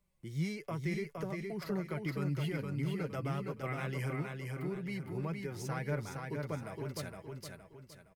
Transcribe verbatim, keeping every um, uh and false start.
यी अतिरिक्त उष्णकटिबन्धीय न्यून दबाव प्रणालीहरू पूर्वी भूमध्य सागरमा उत्पन्न हुन्छन्।